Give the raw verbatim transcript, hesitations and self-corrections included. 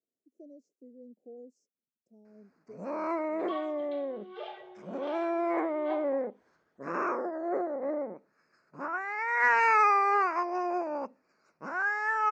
Finish figuring course, time,